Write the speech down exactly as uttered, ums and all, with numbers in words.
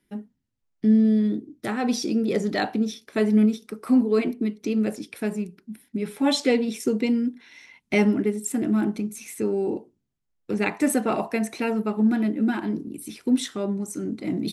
Mm, Da habe ich irgendwie, also da bin ich quasi noch nicht kongruent mit dem, was ich quasi mir vorstelle, wie ich so bin. Ähm, und er sitzt dann immer und denkt sich so, sagt das aber auch ganz klar so, warum man dann immer an sich rumschrauben muss. Und ähm, ich